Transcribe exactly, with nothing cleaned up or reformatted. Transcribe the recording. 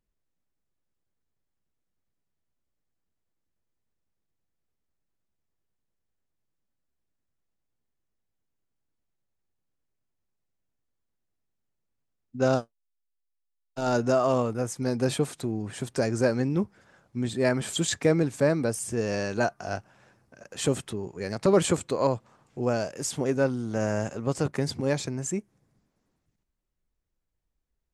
ده آه ده اه ده سمع ده شفته شفت اجزاء منه. مش يعني مش شفتوش كامل فاهم، بس آه لا آه شفته يعني يعتبر شفته اه. واسمه ايه ده ال- البطل كان اسمه ايه عشان ناسي؟